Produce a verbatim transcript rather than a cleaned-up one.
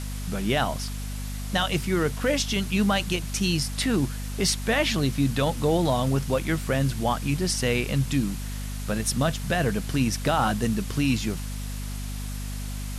everybody else. Now, if you're a Christian, you might get teased too, especially if you don't go along with what your friends want you to say and do. But it's much better to please God than to please your